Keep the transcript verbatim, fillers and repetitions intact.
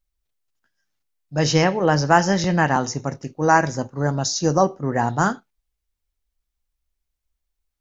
Vegeu les bases generals i particulars de programació del programa.